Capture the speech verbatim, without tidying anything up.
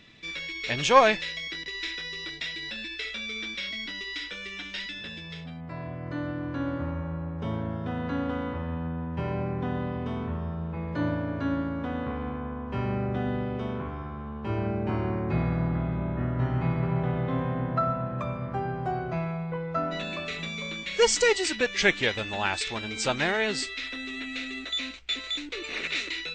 Enjoy! This stage is a bit trickier than the last one in some areas.